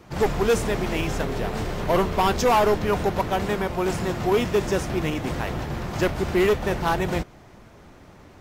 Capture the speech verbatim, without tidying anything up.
को पुलिस ने भी नहीं समझा और उन पांचों आरोपियों को पकड़ने में पुलिस ने कोई दिलचस्पी नहीं दिखाई, जबकि पीड़ित ने थाने में